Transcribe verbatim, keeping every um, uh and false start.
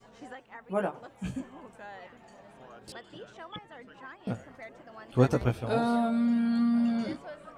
Voilà. Toi, ta préférence? euh...